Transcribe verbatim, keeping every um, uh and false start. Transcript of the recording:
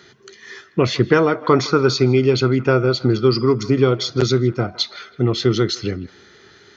L'arxipèlag consta de cinc illes habitades més dos grups d'illots deshabitats en els seus extrems.